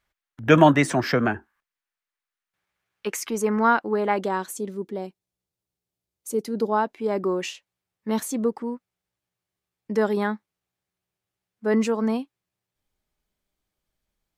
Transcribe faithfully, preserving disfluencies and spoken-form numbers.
Demandez son chemin. Excusez-moi, où est la gare, s'il vous plaît? C'est tout droit, puis à gauche. Merci beaucoup. De rien. Bonne journée.